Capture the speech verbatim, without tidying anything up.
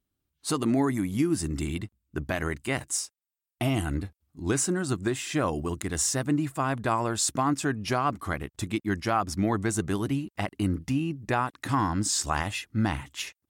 So the more you use Indeed, the better it gets. And listeners of this show will get a seventy-five dollars sponsored job credit to get your jobs more visibility at Indeed.com slash match.